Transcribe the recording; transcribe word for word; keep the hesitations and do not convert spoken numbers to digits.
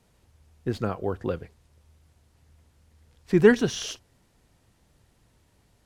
is not worth living. See, there's a